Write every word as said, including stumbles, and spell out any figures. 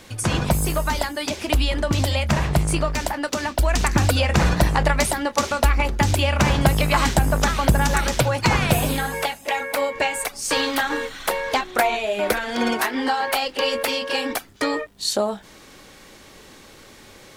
Sí, sigo bailando y escribiendo mis letras. Sigo cantando con las puertas abiertas, atravesando por todas estas tierras. Y no hay que viajar tanto para encontrar la respuesta. Hey, no te preocupes si no te aprueban. Cuando te critiquen, tú sos